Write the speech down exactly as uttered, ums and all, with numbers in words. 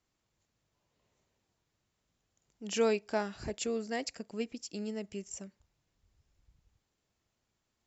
джой ка хочу узнать как выпить и не напиться